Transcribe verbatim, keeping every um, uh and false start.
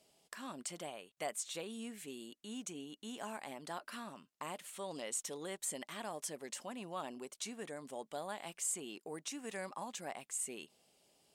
Calm today. That's J U V E D E R M dot com. Add fullness to lips in adults over twenty-one with Juvederm Volbella X C or Juvederm Ultra X C.